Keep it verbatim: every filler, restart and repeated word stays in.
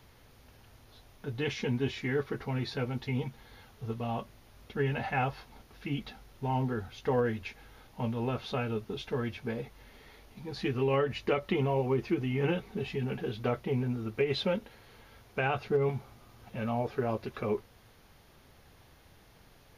addition this year for twenty seventeen, with about three and a half feet longer storage on the left side of the storage bay. You can see the large ducting all the way through the unit. This unit has ducting into the basement, bathroom, and all throughout the coat.